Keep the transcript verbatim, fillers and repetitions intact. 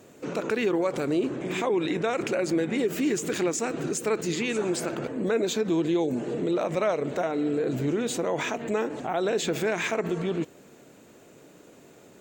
تقرير وطني حول إدارة الأزمة دي فيه استخلاصات استراتيجية للمستقبل. ما نشهده اليوم من الأضرار متاع الفيروس راهو حطنا على شفاه حرب بيولوجية.